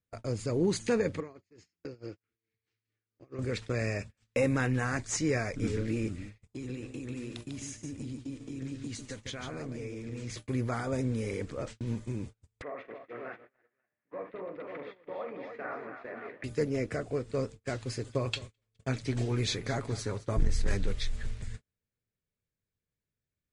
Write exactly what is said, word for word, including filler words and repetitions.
zaustave proces onoga što je emanacija ili ili ili is, ili, ili istrčavanje ili isplivavanje prošlosti. Gotovo da postoji samo sebe. Pitanje je kako, to, kako se to artikuliše, kako se o tome svedoči.